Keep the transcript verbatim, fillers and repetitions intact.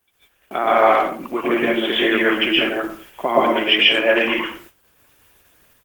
uh, within the city of Virginia, Quabbin Nation at any